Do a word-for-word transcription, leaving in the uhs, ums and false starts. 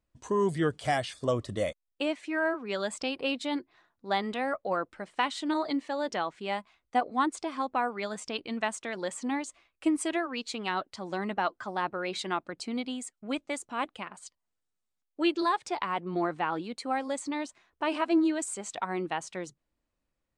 Improve your cash flow today. If you're a real estate agent, lender, or professional in Philadelphia that wants to help our real estate investor listeners, consider reaching out to learn about collaboration opportunities with this podcast. We'd love to add more value to our listeners by having you assist our investors